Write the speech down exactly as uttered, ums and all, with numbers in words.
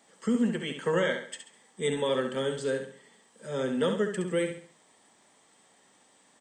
proven to be correct in modern times, that uh, number two great